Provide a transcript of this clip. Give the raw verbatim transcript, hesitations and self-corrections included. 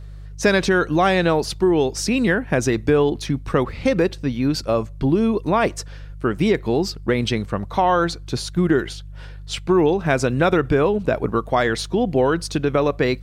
Senator Lionel Spruill Senior has a bill to prohibit the use of blue lights for vehicles ranging from cars to scooters. Spruill has another bill that would require school boards to develop a